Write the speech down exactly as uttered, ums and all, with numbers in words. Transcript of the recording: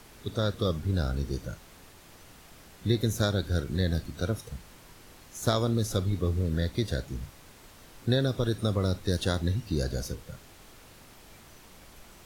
اتار تو اب بھی نہ آنے دیتا، لیکن سارا گھر نینا کی طرف تھا۔ ساون میں سبھی بہویں میکے جاتی ہیں، نینا پر اتنا بڑا اتیاچار نہیں کیا جا سکتا۔